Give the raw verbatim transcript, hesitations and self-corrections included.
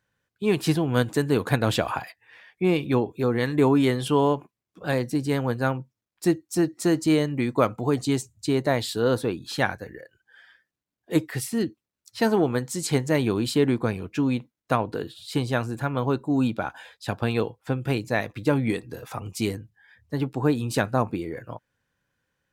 因为其实我们真的有看到小孩，因为有有人留言说，哎，这间文章这这这间旅馆不会接接待十二岁以下的人。哎，可是像是我们之前在有一些旅馆有注意到的现象是，他们会故意把小朋友分配在比较远的房间，那就不会影响到别人哦。